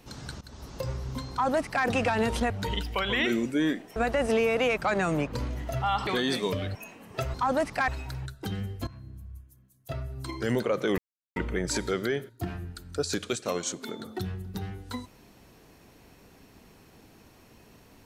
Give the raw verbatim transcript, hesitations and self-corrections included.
ალბათ კარგი განათლებული ჰოლივუდი და ძლიერი ეკონომიკა. ბეისბოლი. ალბათ კარგი დემოკრატიული პრინციპები და სიტყვის თავისუფლება.